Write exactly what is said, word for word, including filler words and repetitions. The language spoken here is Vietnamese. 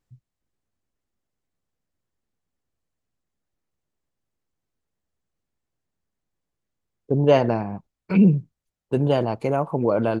tính ra là tính ra là cái đó không gọi là